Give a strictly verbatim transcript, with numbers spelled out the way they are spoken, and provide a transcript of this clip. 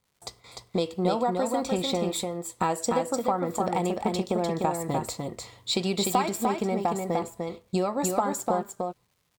Make no, Make representations, no representations as to the as performance, to the performance of any of particular, any particular investment. investment. Should you decide, Should you decide to make an, to make investment, an investment, you are responsible, you are responsible